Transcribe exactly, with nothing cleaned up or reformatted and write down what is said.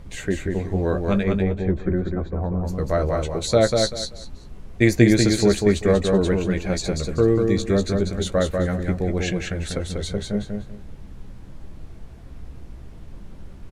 treat people who are unable to produce enough hormones for biological sex. These are the uses for which these drugs were originally tested and approved. These drugs have been prescribed for young people wishing to change sex.